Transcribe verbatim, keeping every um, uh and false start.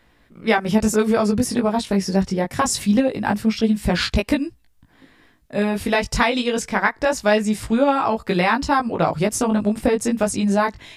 ja, mich hat das irgendwie auch so ein bisschen überrascht, weil ich so dachte, ja krass, viele in Anführungsstrichen verstecken äh, vielleicht Teile ihres Charakters, weil sie früher auch gelernt haben oder auch jetzt noch in einem Umfeld sind, was ihnen sagt,